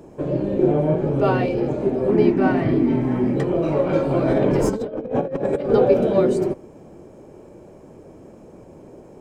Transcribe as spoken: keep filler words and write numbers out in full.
by only by our decision and not be forced.